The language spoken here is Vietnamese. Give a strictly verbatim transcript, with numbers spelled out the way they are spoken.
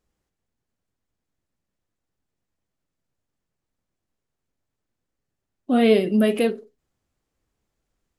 Ôi, mấy cái